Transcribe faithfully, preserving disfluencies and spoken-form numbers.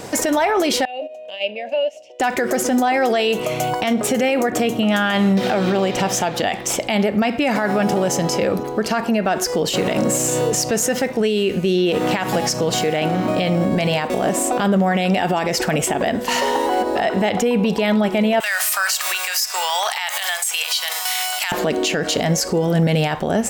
Kristen Lyerly Show. I'm your host, Doctor Kristen Lyerly, and today we're taking on a really tough subject, and it might be a hard one to listen to. We're talking about school shootings, specifically the Catholic school shooting in Minneapolis on the morning of August twenty-seventh. Uh, that day began like any other first week of school at Annunciation Catholic Church and School in Minneapolis.